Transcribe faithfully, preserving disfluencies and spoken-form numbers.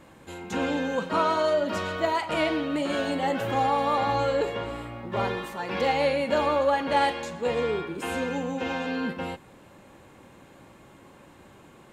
Du hold their imminent fall, one fine day though, and that will be soon.